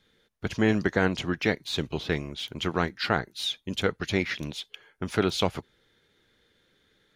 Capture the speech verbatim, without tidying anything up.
But men began to reject simple things and to write tracts, interpretations, and philosophical